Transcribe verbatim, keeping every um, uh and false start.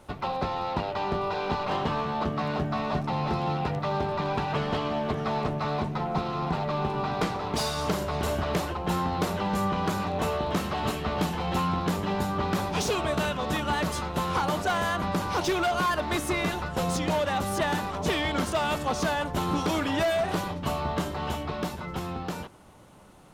Je mets vraiment direct à l'antenne. Tu leur as le missile sur leur sienne. Tu nous offres en chaîne pour oublier